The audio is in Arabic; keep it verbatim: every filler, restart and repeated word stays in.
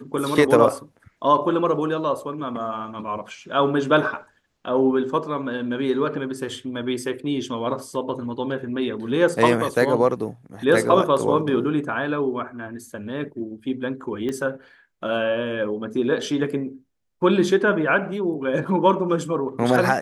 كل مره الشتا بقول بقى. أسوان. اه كل مره بقول يلا اسوان، ما ما ما بعرفش او مش بلحق، او الفتره ما ما بي الوقت ما بيسعش ما بيسعفنيش، ما بعرفش اظبط الموضوع مية في المية. وليا هي اصحابي في محتاجة اسوان، برضو، ليا محتاجة اصحابي في وقت اسوان برضو. بيقولوا لي تعالى واحنا هنستناك وفي بلان كويسه، آه وما تقلقش، لكن كل شتاء بيعدي و- وبرضه مش بروح، مش وما عارف.